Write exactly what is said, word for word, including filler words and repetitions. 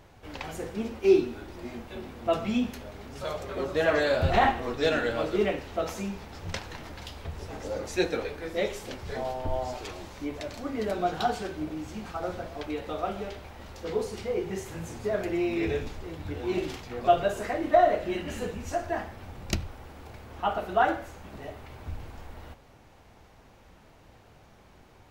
مثلا مين A؟ طب B؟ اوردينري ها؟ اوردينري اوردينري طب C؟ اكسترا اكسترا اه يبقى كل لما الهازارد بيزيد حضرتك او بيتغير تبص تلاقي الديستنس بتعمل ايه؟ بتقل. طب بس خلي بالك هي الديستنس دي ثابته؟ حاطه في لايت؟ لا.